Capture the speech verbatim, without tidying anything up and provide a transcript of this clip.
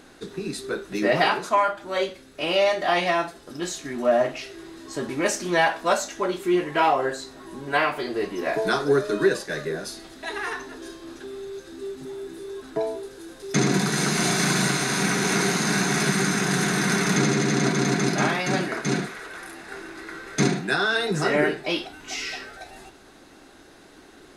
a piece, but the I have car plate and I have a mystery wedge, so I'd be risking that plus twenty-three hundred dollars. And I don't think I'm going to do that. Not worth the risk, I guess. nine hundred. nine hundred. Is there an H?